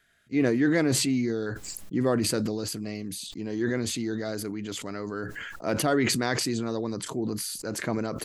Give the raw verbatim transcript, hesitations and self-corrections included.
you know, you're going to see your, you've already said the list of names, you know, you're going to see your guys that we just went over. Uh, Tyrese Maxey is another one that's cool. That's, that's coming up